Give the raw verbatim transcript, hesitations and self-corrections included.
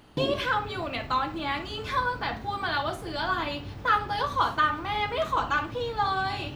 นี่ทำอยู่เนี่ยตอนนี้งิ่งเข้าตั้งแต่พูดมาแล้วว่าซื้ออะไรตังค์เตยก็ขอตังค์แม่ไม่ได้ขอตังค์พี่เลย